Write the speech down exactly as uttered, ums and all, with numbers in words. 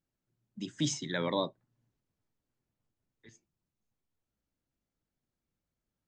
Difícil, la verdad. Es-